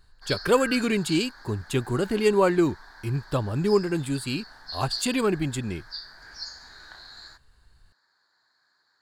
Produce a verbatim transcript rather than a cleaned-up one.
చక్రవడ్డీ గురించి కొంచెం కూడా తెలియని వాళ్ళు ఇంతమంది ఉండటం చూసి ఆశ్చర్యమనిపించింది.